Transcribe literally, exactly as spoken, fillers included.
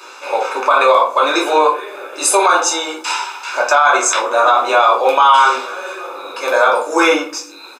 Kwa upande wao kwa nilivyo isoma nchi Qatar, Saudi Arabia, Oman, Kenya, Kuwait,